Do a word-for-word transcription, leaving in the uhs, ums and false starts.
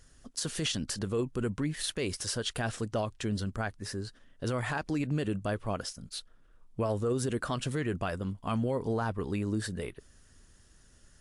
Not sufficient to devote but a brief space to such Catholic doctrines and practices as are happily admitted by Protestants, while those that are controverted by them are more elaborately elucidated.